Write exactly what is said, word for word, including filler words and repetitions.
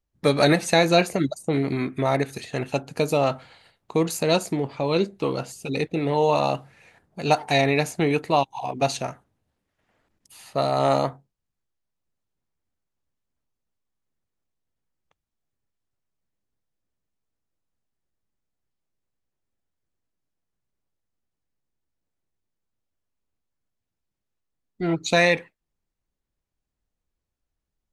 ببقى نفسي عايز ارسم بس م- ما عرفتش يعني، خدت كذا كورس رسم وحاولت، بس لقيت ان هو لا يعني رسمي بيطلع بشع. ف مش عارف.